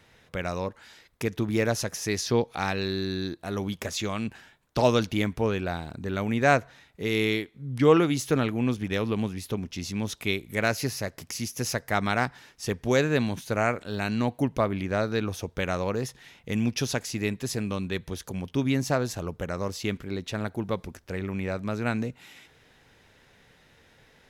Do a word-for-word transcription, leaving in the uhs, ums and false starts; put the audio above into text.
operador que tuvieras acceso al, a la ubicación todo el tiempo de la, de la unidad. Eh, yo lo he visto en algunos videos, lo hemos visto muchísimos, que gracias a que existe esa cámara se puede demostrar la no culpabilidad de los operadores en muchos accidentes en donde, pues como tú bien sabes, al operador siempre le echan la culpa porque trae la unidad más grande.